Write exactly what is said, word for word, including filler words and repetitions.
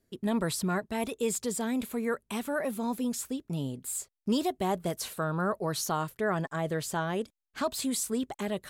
Number Smart Bed is designed for your ever-evolving sleep needs. Need a bed that's firmer or softer on either side? Helps you sleep at a